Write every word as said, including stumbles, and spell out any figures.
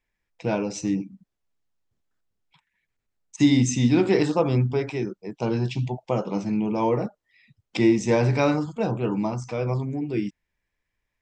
Claro, sí. Sí, sí, yo creo que eso también puede que eh, tal vez eche un poco para atrás en la hora, que se hace cada vez más complejo, claro, más, cada vez más un mundo y